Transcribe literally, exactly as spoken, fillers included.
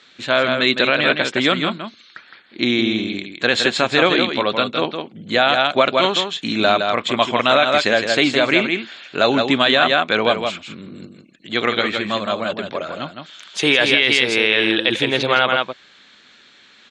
el Mediterráneo de Castellón, ¿no? Y tres sets a cero y por lo tanto ya cuartos y la próxima jornada que será el seis de abril, la última ya, pero vamos, yo creo que habéis firmado una buena temporada, ¿no? Sí, así es, el, el fin de semana